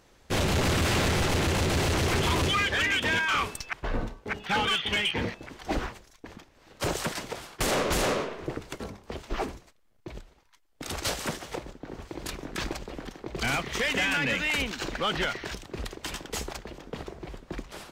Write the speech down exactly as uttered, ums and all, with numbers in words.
Enemy down! Target taken. Outstanding. Changing magazine. Roger.